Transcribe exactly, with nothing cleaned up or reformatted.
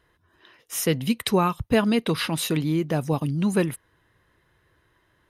Cette victoire permet au chancelier d'avoir une nouvelle